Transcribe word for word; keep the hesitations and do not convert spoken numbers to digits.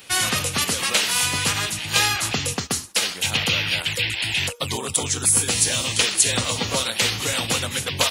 I told you to sit down or get down. I'm gonna hit ground when I'm in the